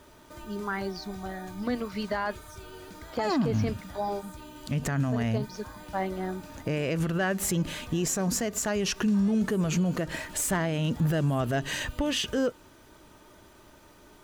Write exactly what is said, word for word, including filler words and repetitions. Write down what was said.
e mais uma, uma novidade que acho hum. que é sempre bom. Então não para é? Quem nos acompanha. É, é verdade, sim. E são sete saias que nunca, mas nunca saem da moda. Pois... Uh...